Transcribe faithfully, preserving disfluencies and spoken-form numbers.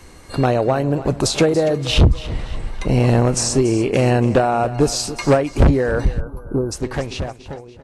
my alignment with the straight edge. And let's see, and uh, this right here is the crankshaft pulley.